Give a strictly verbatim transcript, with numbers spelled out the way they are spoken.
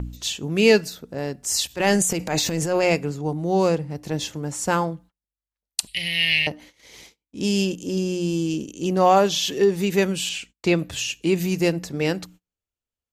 O medo, a desesperança e paixões alegres, o amor, a transformação. Uh, e, e, e nós vivemos tempos, evidentemente,